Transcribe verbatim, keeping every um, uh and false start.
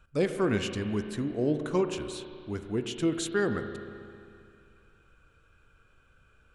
They furnished him with two old coaches with which to experiment.